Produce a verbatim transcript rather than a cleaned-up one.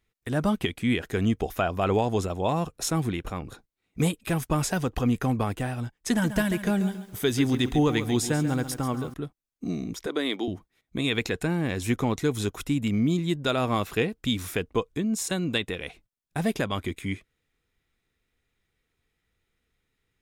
La Banque Q est reconnue pour faire valoir vos avoirs sans vous les prendre. Mais quand vous pensez à votre premier compte bancaire, tu sais, dans le temps à l'école, là, vous faisiez vos dépôts avec vos scènes dans la petite enveloppe. Là. Hum, c'était bien beau. Mais avec le temps, ce vieux compte-là vous a coûté des milliers de dollars en frais, puis vous ne faites pas une scène d'intérêt. Avec la Banque Q,